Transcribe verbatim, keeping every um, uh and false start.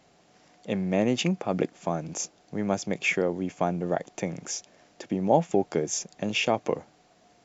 in managing public funds we must make sure we fund the right things to be more focused and sharper